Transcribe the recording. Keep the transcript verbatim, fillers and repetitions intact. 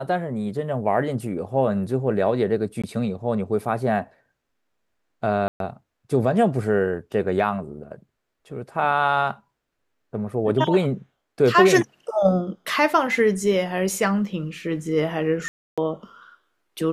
但是你真正玩进去以后，你最后了解这个剧情以后，你会发现，就完全不是这个样子的。就是他怎么说，我就不给你对，不给你。它是那种开放世界，还是箱庭世界，还是说就